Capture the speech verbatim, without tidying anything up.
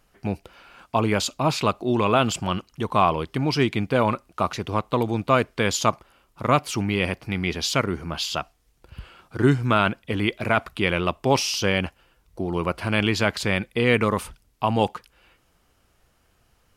alias Aslak Ulla Länsman, joka aloitti musiikin teon kaksituhattaluvun taitteessa Ratsumiehet-nimisessä ryhmässä. Ryhmään eli rap-kielellä Posseen kuuluivat hänen lisäkseen Edorf, Amok,